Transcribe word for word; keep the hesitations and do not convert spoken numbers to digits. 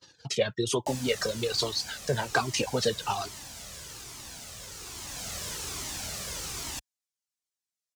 铁，比如说工业革命的时候生产钢铁，或者啊。呃